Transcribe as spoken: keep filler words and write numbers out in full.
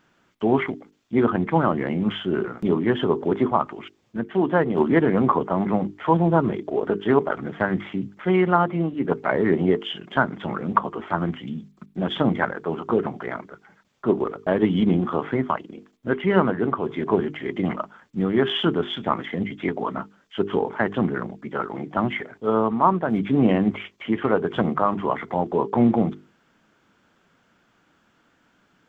多数。一个很重要原因是纽约是个国际化都市，那住在纽约的人口当中，出生在美国的只有百分之三十七，非拉丁裔的白人也只占总人口的三分之一，那剩下的都是各种各样的各国的来的移民和非法移民。那这样的人口结构就决定了纽约市的市长的选举结果呢，是左派政治人物比较容易当选。呃，马姆达尼今年提提出来的政纲主要是包括公共